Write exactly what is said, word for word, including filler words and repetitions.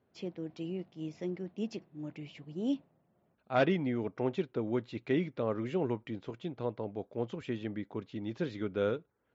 Chedo Jiyu Ki Sangyu Dijik Modu Shuyi. Ari Niu Tongchir Ta Wochi Kayik Tang Rugzhong Loptin Sokchin Tang Tangbo Konsok Shejimbi Korchi Nitsar Jigoda.